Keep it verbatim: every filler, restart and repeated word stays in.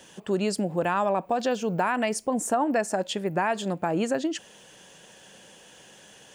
O turismo rural, ela pode ajudar na expansão dessa atividade no país. A gente